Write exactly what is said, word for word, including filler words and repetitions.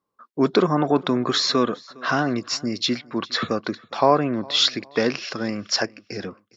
Өдөр хоногуд өнгөрсөөр хаан эзний жил бүр зохиодог тоорын үдэшлэг, дарилгын цаг ирэв.